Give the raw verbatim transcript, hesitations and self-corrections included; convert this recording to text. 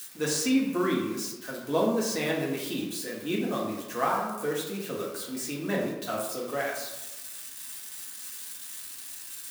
The sea breeze has blown the sand into heaps, and even on these dry, thirsty hillocks we see many tufts of grass.